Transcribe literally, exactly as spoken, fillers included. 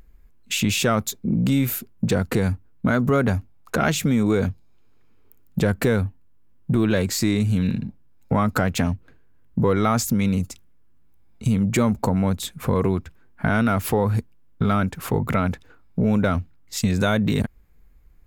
She shout, give Jacquel, my brother, catch me well. Jacquel do like say him wan catch am, but last minute, him jump comot for road. Hyanna fall land for ground, wound am. Since that day,